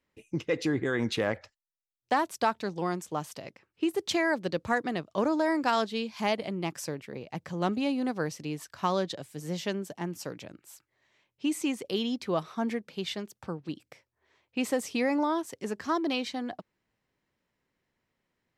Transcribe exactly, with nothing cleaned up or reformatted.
get your hearing checked. That's Doctor Lawrence Lustig. He's the chair of the Department of Otolaryngology, Head and Neck Surgery at Columbia University's College of Physicians and Surgeons. He sees eighty to one hundred patients per week. He says hearing loss is a combination of